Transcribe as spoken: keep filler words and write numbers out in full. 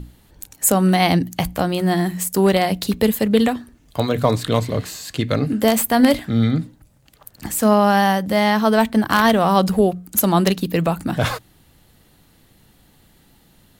som er et av mine store keeperforbilder. Amerikansk landslagskeeperen? Det stemmer. Mm. Så det hadde vært en ære å ha hatt henne som andre keeper bak meg. Ja.